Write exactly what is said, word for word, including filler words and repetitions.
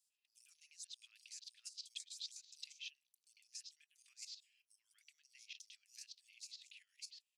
Nothing in this podcast constitutes a solicitation, investment advice, or recommendation to invest in any securities.